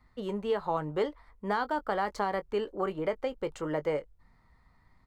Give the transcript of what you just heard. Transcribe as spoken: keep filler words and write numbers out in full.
இந்திய ஹார்ன்பில் நாகா கலாச்சாரத்தில் ஒரு இடத்தைப் பெற்றுள்ளது.